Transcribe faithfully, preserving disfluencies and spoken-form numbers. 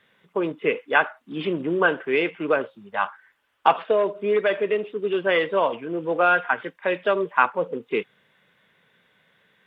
포인트, 약 이십육만 표에 불과했습니다. 앞서 구일 발표된 출구조사에서 윤 후보가 사십팔 점 사 퍼센트,